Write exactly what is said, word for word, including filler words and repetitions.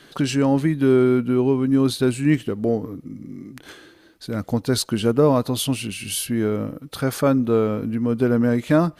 Parce que j'ai envie de, de revenir aux États-Unis. Bon, c'est un contexte que j'adore. Attention, je, je suis euh, très fan de, du modèle américain.